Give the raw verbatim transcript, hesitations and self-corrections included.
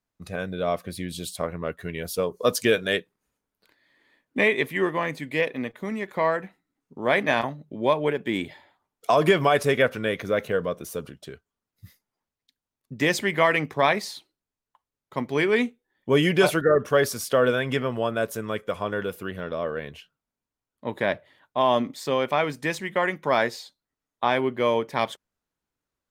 to end it off because he was just talking about Acuna. So let's get it, Nate. Nate, if you were going to get an Acuna card right now, what would it be? I'll give my take after Nate because I care about this subject too. Disregarding price completely? Well, you disregard uh, price to start and then give him one that's in like the one hundred to three hundred dollars range. Okay. Um. So if I was disregarding price, I would go top